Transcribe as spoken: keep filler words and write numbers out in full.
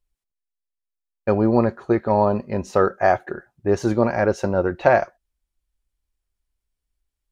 and we want to click on Insert After. This is going to add us another tab.